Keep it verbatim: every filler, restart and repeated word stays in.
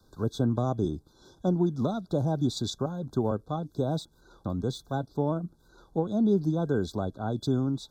Rich and Bobby, and we'd love to have you subscribe to our podcast on this platform or any of the others like iTunes,